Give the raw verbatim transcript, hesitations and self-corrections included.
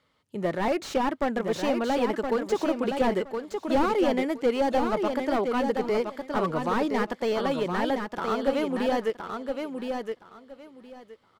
இந்த right share பண்ற விஷயம் எல்லாம் எனக்கு கொஞ்சம் கூட பிடிக்காது. யாரு என்னன்னு தெரியாதவங்க பக்கத்துல உட்கார்ந்துகிட்டு அவங்க வாய் நாத்தத்தை எல்லாம் என்னால தாங்கவே முடியாது தாங்கவே முடியாது தாங்கவே முடியாது